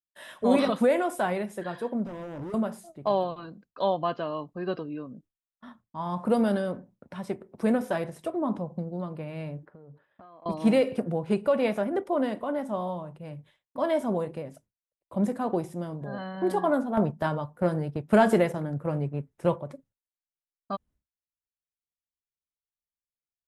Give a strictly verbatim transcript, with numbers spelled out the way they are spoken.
어, 오히려 부에노스아이레스가 조금 더 위험할 수도 있겠다. 어, 어, 맞아. 거기가 더 위험해. 아, 그러면은 다시 부에노스아이레스 조금만 더 궁금한 게, 그, 어, 이 어, 길에, 뭐, 길거리에서 핸드폰을 꺼내서, 이렇게, 꺼내서 뭐, 이렇게 검색하고 있으면 뭐, 아, 훔쳐가는 사람이 있다, 막 그런 얘기, 브라질에서는 그런 얘기 들었거든?